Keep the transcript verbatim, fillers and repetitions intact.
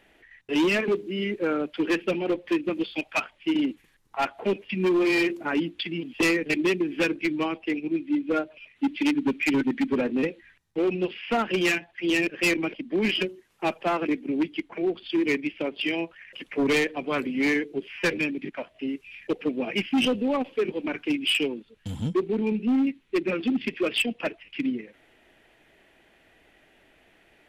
Rien ne dit, euh, tout récemment, le président de son parti a continué à utiliser les mêmes arguments que Nkurunziza utilise depuis le début de l'année. On ne sent rien, rien réellement qui bouge, à part les bruits qui courent sur les dissensions qui pourraient avoir lieu au sein même du parti au pouvoir. Ici, je dois faire remarquer une chose. Mm-hmm. Le Burundi est dans une situation particulière.